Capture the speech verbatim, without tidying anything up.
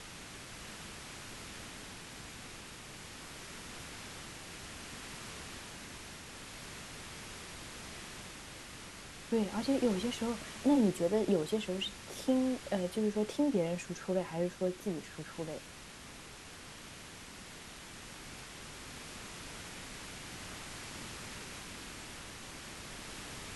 对，而且有些时候，那你觉得有些时候是听，呃，就是说听别人输出类，还是说自己输出类？